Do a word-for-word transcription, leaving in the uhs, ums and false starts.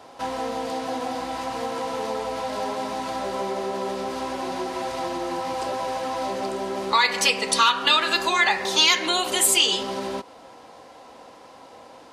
Or I could take the top note of the chord. I can't move the C.